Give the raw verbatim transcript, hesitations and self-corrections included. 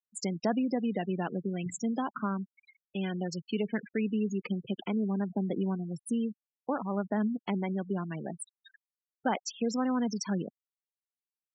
w w w dot libby langston dot com, and there's a few different freebies. You can pick any one of them that you want to receive, or all of them, and then you'll be on my list. But here's what I wanted to tell you.